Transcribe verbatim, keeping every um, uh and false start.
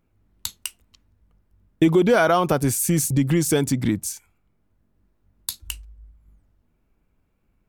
e go dey around thirty-six degrees centigrade.